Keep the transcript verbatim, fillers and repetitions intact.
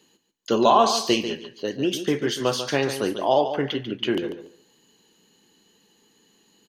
The laws stated that newspapers must translate all printed material.